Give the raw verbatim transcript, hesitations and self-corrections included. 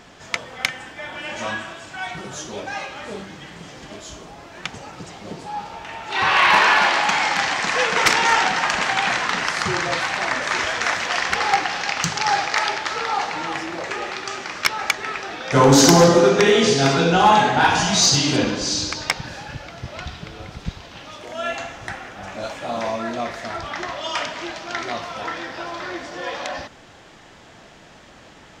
Good score. Good score. Goal scorer for the Bees, number nine, Matthew Stevens. Oh, I love that. Love that.